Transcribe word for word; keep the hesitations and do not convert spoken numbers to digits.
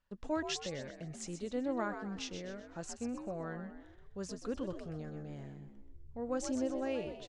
The porch there, and seated in a rocking chair, husking corn, was a good-looking young man. Or was he middle-aged?